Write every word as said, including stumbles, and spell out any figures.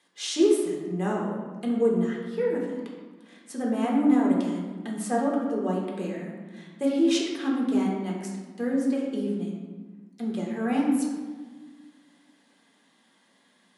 She said no and would not hear of it. So the man went out again and settled with the white bear that he should come again next Thursday evening and get her answer.